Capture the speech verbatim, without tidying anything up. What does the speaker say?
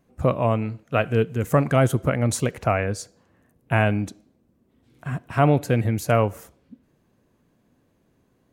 put on, like the, the front guys were putting on slick tires, and H- Hamilton himself